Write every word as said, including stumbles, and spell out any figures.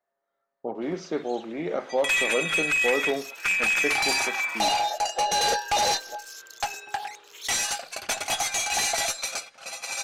Maurice de Broglie erforschte Röntgen, Deutung und Spektroskopie.